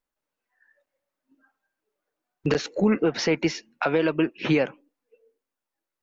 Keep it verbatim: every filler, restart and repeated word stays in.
The school website is available here.